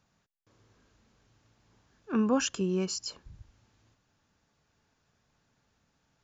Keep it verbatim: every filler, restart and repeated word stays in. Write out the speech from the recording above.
бошки есть